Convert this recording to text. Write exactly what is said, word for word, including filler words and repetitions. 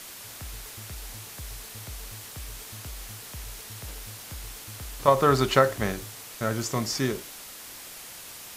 Thought there was a checkmate. I just don't see it.